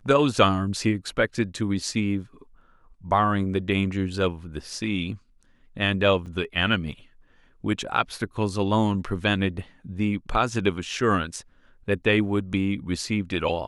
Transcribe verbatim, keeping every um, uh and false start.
those arms he expected to receive, barring the dangers of the sea and of the enemy, which obstacles alone prevented the positive assurance that they would be received at all.